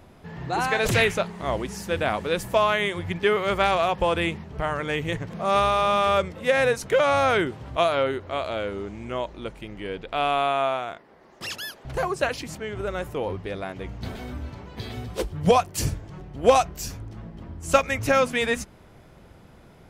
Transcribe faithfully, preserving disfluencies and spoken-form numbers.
Bye. I was going to say something. Oh, we slid out, but that's fine. We can do it without our body, apparently. um, yeah, let's go. Uh-oh, uh-oh. Not looking good. Uh, that was actually smoother than I thought it would be a landing. What? What? Something tells me this...